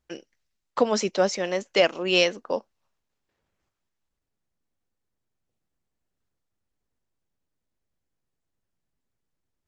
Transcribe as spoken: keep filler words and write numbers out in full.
como situaciones de riesgo.